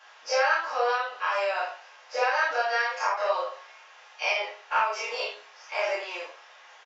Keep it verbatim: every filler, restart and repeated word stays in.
Jalan Kolam Ayer, Jalan Benaan Kapal, and Aljunied Avenue.